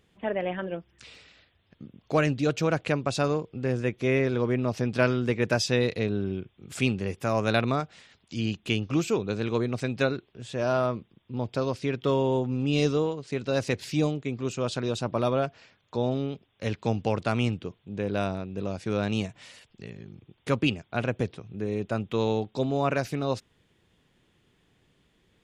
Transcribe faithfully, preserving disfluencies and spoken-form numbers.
Buenas tardes, Alejandro. cuarenta y ocho horas que han pasado desde que el Gobierno central decretase el fin del estado de alarma y que incluso desde el Gobierno central se ha mostrado cierto miedo, cierta decepción, que incluso ha salido esa palabra, con el comportamiento de la, de la ciudadanía. Eh, ¿Qué opina al respecto de tanto cómo ha reaccionado